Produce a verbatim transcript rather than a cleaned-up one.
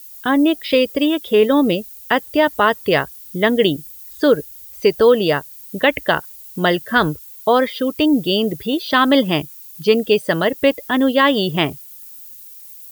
अन्य क्षेत्रीय खेलों में अत्या पात्या, लंगड़ी, सुर, सितोलिया, गटका, मलखंब और शूटिंग गेंद भी शामिल हैं, जिनके समर्पित अनुयायी हैं।